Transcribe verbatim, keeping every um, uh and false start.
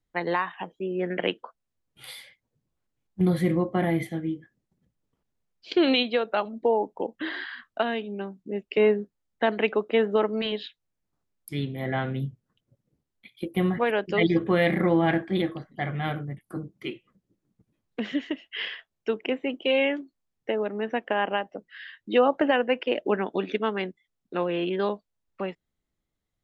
relaja así bien rico. No sirvo para esa vida. Ni yo tampoco. Ay, no, es que es tan rico que es dormir. Dímelo a mí. Es que qué más Bueno, quisiera tú, yo poder robarte y acostarme a dormir contigo. tú que sí que te duermes a cada rato. Yo a pesar de que, bueno, últimamente lo he ido pues